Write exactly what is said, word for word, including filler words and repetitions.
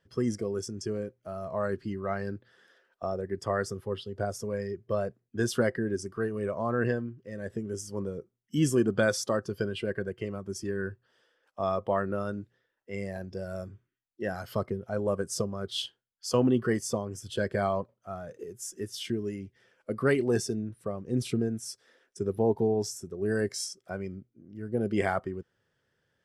Please go listen to it. Uh, R I P Ryan. Uh, their guitarist unfortunately passed away, but this record is a great way to honor him. And I think this is one of the easily the best start to finish record that came out this year, uh, bar none. And uh, yeah, I fucking, I love it so much. So many great songs to check out. Uh, it's, it's truly a great listen, from instruments to the vocals to the lyrics. I mean, you're going to be happy with